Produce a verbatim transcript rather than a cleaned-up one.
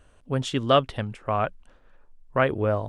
when she loved him, Trot, right well.